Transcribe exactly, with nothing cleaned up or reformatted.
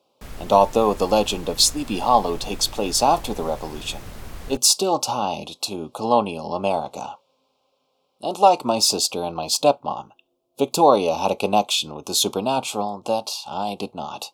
And although the legend of Sleepy Hollow takes place after the Revolution, it's still tied to colonial America. And like my sister and my stepmom, Victoria had a connection with the supernatural that I did not.